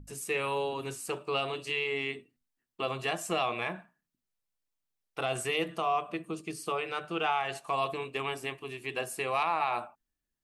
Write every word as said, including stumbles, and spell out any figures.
nesse seu, nesse seu plano de, plano de ação, né? Trazer tópicos que soem naturais. Coloque, um- dê um exemplo de vida seu. Ah.